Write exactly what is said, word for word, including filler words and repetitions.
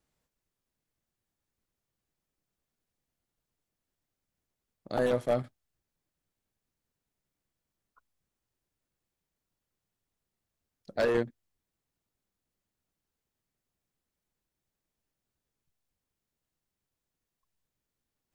ايوه فاهم. ايوه.